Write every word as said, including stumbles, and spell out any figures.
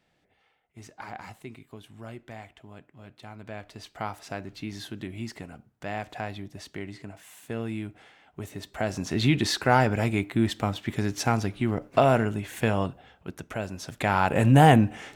is I, I think it goes right back to what, what John the Baptist prophesied that Jesus would do. He's going to baptize you with the Spirit. He's going to fill you with his presence. As you describe it, I get goosebumps because it sounds like you were utterly filled with the presence of God. And then